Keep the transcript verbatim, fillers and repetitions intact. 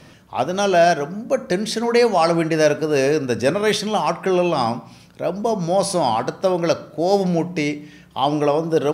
அதனால் ரொம்ப டென்ஷனோடே வாழ வேண்டியதாக இருக்குது. இந்த ஜெனரேஷனில் ஆட்கள் எல்லாம் ரொம்ப மோசம். அடுத்தவங்களை கோபம் மூட்டி அவங்கள வந்து